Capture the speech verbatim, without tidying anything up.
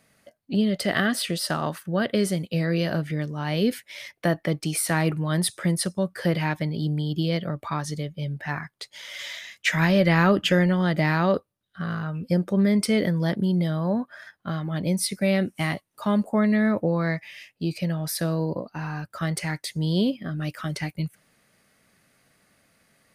You know, to ask yourself, what is an area of your life that the decide once principle could have an immediate or positive impact? Try it out, journal it out, um, implement it, and let me know um, on Instagram at Calm Corner, or you can also uh, contact me. Uh, my contact information